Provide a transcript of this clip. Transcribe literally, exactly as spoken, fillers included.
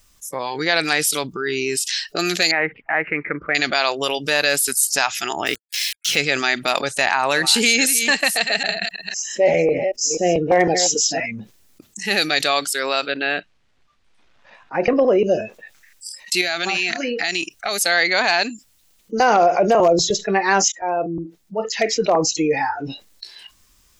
Cool. We got a nice little breeze. The only thing I I can complain about a little bit is it's definitely kicking my butt with the allergies. Same, same, very much the same. My dogs are loving it. I can believe it. Do you have any, really, any, oh, sorry, go ahead. No, no, I was just going to ask, um, what types of dogs do you have?